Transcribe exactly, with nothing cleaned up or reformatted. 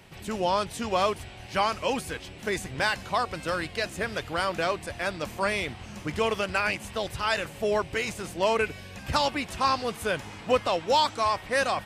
Two on, two out. John Osich facing Matt Carpenter. He gets him the ground out to end the frame. We go to the ninth, still tied at four, bases loaded. Kelby Tomlinson with the walk-off hit off